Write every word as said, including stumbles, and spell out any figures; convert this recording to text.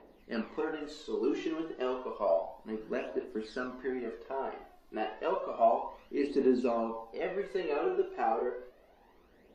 and put it in solution with alcohol. Neglect it for some period of time. And that alcohol is to dissolve everything out of the powder